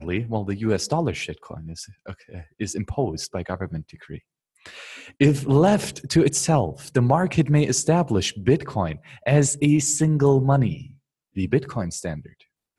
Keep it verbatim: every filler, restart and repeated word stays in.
well, the U S dollar shitcoin is okay, is imposed by government decree. If left to itself, the market may establish Bitcoin as a single money, the Bitcoin standard.